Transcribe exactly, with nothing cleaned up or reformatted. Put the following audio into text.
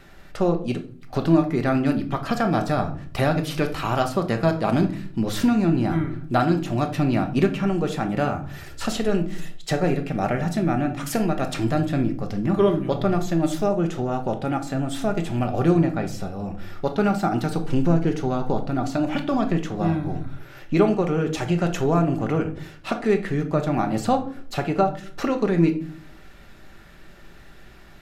또 고등학교 일 학년 입학하자마자 대학 입시를 다 알아서 내가 나는 뭐 수능형이야, 음. 나는 종합형이야 이렇게 하는 것이 아니라 사실은 제가 이렇게 말을 하지만은 학생마다 장단점이 있거든요. 그럼요. 어떤 학생은 수학을 좋아하고 어떤 학생은 수학이 정말 어려운 애가 있어요. 어떤 학생 앉아서 공부하기를 좋아하고 어떤 학생은 활동하기를 좋아하고 음. 이런 거를 자기가 좋아하는 거를 학교의 교육과정 안에서 자기가 프로그램이